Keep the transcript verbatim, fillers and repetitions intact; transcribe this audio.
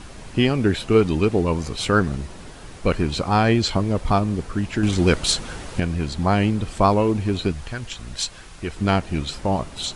He understood little of the sermon, but his eyes hung upon the preacher's lips, and his mind followed his intentions, if not his thoughts.